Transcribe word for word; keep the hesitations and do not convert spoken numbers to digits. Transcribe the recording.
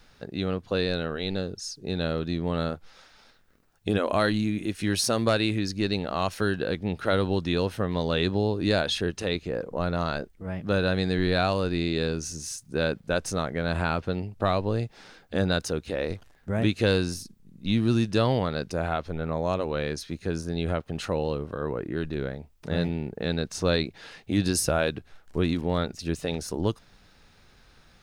You want to play in arenas? You know, do you want to, you know, are you, if you're somebody who's getting offered an incredible deal from a label, yeah, sure, take it. Why not? Right. But I mean, the reality is, is that that's not going to happen probably. And that's okay. Right. Because you really don't want it to happen in a lot of ways, because then you have control over what you're doing. Right. And, and it's like, you decide what you want your things to look like.